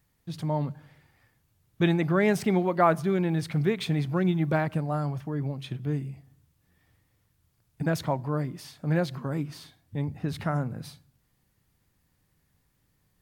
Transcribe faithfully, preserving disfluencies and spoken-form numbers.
Just a moment. But in the grand scheme of what God's doing in His conviction, He's bringing you back in line with where He wants you to be. And that's called grace. I mean, that's grace in His kindness.